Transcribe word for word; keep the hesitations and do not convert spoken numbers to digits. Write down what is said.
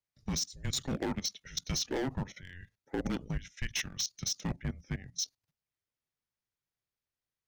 This musical artist, whose discography prominently features dystopian themes.